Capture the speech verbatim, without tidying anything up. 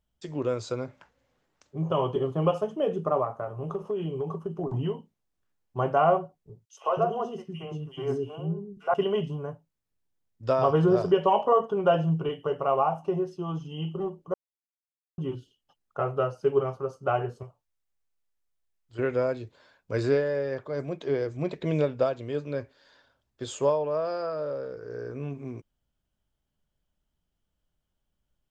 Segurança, né? Então, eu te- eu tenho bastante medo de ir pra lá, cara. Nunca fui, nunca fui pro Rio, mas dá. Só das notícias que a gente vê assim, dá aquele medinho, né? Uma Dá, vez eu recebi dá. até uma oportunidade de emprego pra ir pra lá, fiquei receoso de ir por, por causa disso. Por causa da segurança da cidade, assim. Verdade. Mas é, é, muito, é muita criminalidade mesmo, né? Pessoal lá, é, não-